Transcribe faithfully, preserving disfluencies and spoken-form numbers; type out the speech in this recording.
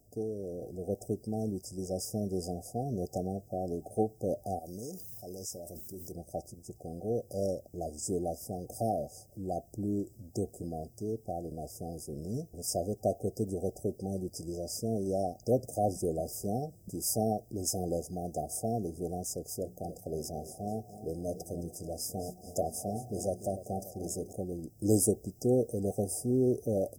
que le recrutement et l'utilisation des enfants, notamment par les groupes armés à l'est de la République démocratique du Congo, est la violation grave la plus documentée par les Nations Unies. Vous savez qu'à côté du recrutement et l'utilisation, il y a d'autres graves violations qui sont les enlèvements d'enfants, les violences sexuelles contre les enfants, les maîtres mutilation d'enfants, les attaques contre les écoles, les hôpitaux et le refus euh,